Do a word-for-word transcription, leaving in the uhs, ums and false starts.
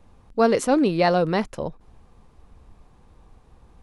Well, it's only yellow metal.